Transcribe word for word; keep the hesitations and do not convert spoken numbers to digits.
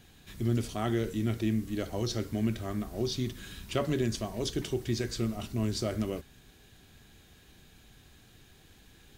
Immer eine Frage, je nachdem, wie der Haushalt momentan aussieht. Ich habe mir den zwar ausgedruckt, die sechshundertachtundneunzig Seiten, aber